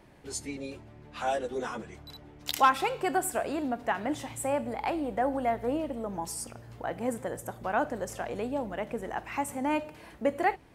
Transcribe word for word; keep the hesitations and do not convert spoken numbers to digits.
فلسطيني حال دون عمله. وعشان كده إسرائيل ما بتعملش حساب لأي دولة غير لمصر، وأجهزة الاستخبارات الإسرائيلية ومراكز الأبحاث هناك بتركز